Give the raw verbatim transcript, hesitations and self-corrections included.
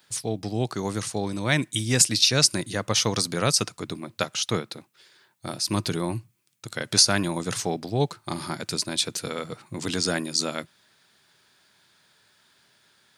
Flow-блок и Overflow Inline. И если честно, я пошел разбираться, такой думаю, так, что это? А, смотрю, такое описание Overflow-блок. Ага, это значит вылезание за